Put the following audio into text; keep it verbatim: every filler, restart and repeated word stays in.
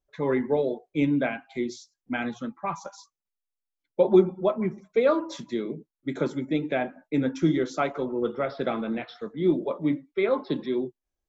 regulatory role in that case management process. But we, what we failed to do, because we think that in a two-year cycle we'll address it on the next review, what we failed to do